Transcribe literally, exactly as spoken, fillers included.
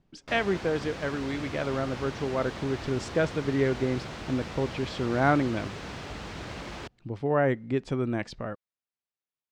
Every Thursday, every week, we gather around the virtual water cooler to discuss the video games and the culture surrounding them. Before I get to the next part,